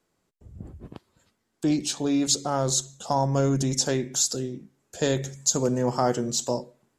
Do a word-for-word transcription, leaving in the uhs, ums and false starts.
Beach leaves as Carmody takes the pig to a new hiding spot.